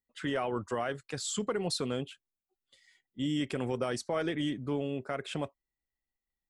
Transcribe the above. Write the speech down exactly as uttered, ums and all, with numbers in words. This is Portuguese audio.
Three Hour Drive, que é super emocionante, e que eu não vou dar spoiler, e de um cara que chama